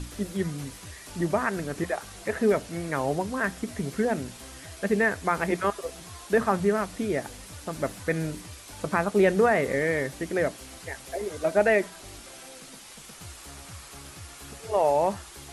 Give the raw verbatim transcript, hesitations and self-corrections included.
อิ่มๆอยู่บ้านหนึ่งอาทิตย์อะก็คือแบบเหงามากๆคิดถึงเพื่อนแล้วทีเนี้ยบางอาทิตย์เนาะด้วยความที่ว่าพี่อะแบบเป็นสภานักเรียนด้วยเออพี่ก็เลยแบบเนี่ยเอ้ยเราก็ได้หรอ